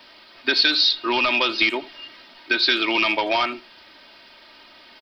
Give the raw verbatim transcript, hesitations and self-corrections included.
This is row number zero. This is row number one.